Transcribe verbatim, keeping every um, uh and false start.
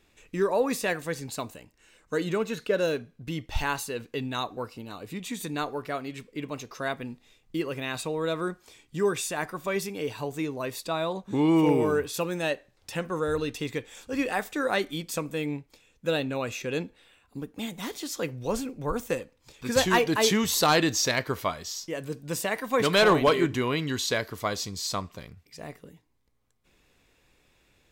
You're always sacrificing something, right? You don't just get to be passive in not working out. If you choose to not work out and eat, eat a bunch of crap and eat like an asshole or whatever, you are sacrificing a healthy lifestyle Ooh. for something that temporarily tastes good. Like, dude, after I eat something that I know I shouldn't, I'm like, man, that just like wasn't worth it. The, two, I, the I, two-sided sacrifice. Yeah, the, the sacrifice. No matter coin, what dude. you're doing, you're sacrificing something. Exactly.